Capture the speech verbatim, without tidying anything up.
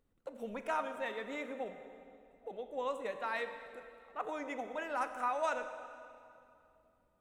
แต่ผมไม่กล้าปฏิเสธไงพี่คือผมผมก็กลัวเขาเสียใจถ้าพูดจริงๆผมก็ไม่ได้รักเขาอะ